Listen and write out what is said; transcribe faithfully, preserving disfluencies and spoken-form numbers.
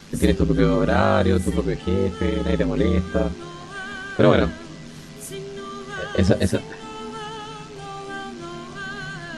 Tienes tu propio horario, tu propio jefe, nadie te molesta. Pero bueno, eso, eso,